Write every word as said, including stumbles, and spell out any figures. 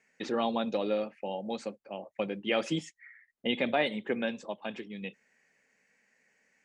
It's around one dollar for most of uh, for the D L Cs, and you can buy in increments of one hundred units.